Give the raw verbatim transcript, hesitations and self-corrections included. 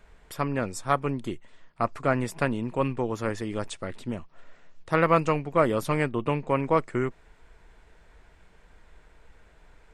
삼년 사분기 아프가니스탄 인권보고서에서 이같이 밝히며 탈레반 정부가 여성의 노동권과 교육